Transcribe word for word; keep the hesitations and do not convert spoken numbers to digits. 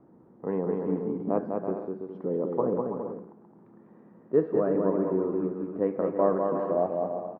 or any other species. That's, that's just straight up plain. This way, what we do is we take our barbecue sauce,